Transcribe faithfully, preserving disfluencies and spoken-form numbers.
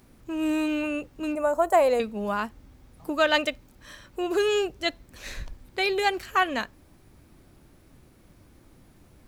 มึงมึงจะมาเข้าใจเลยกูวะกูกำลังจะกูเพิ่งจะได้เลื่อนขั้นอะ